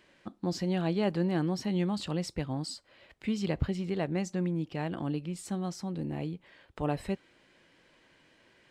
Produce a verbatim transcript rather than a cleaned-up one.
Monseigneur Hayet a donné un enseignement sur l'espérance, puis il a présidé la messe dominicale en l'église Saint-Vincent de Naï pour la fête